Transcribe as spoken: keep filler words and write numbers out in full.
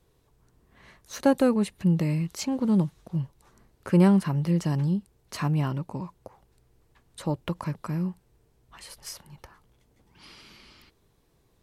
수다 떨고 싶은데 친구는 없고 그냥 잠들자니 잠이 안 올 것 같고 저 어떡할까요? 하셨습니다.